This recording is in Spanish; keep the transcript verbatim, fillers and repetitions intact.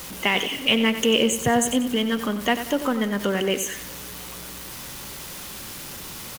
en la que estás en pleno contacto con la naturaleza.